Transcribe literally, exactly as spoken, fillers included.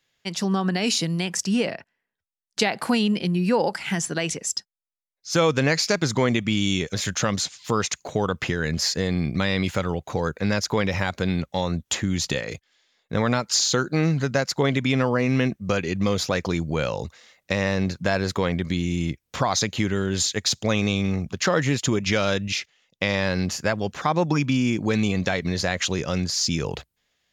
presidential nomination next year. Jack Queen in New York has the latest. So the next step is going to be Mister Trump's first court appearance in Miami federal court, and that's going to happen on Tuesday. And we're not certain that that's going to be an arraignment, but it most likely will. And that is going to be prosecutors explaining the charges to a judge, and that will probably be when the indictment is actually unsealed.